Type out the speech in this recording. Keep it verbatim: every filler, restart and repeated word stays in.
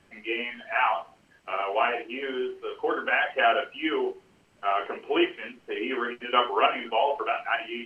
game out. Uh, Wyatt Hughes, the quarterback, had a few uh, completions. He ended up running the ball for about ninety-eight